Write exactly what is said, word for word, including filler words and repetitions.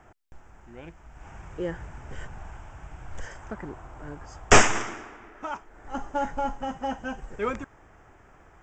You ready? Yeah. Fucking bugs. They went through.